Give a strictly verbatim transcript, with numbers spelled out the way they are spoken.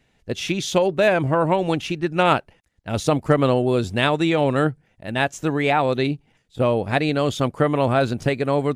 that she sold them her home when she did not. Now, some criminal was now the owner, and that's the reality. So how do you know some criminal hasn't taken over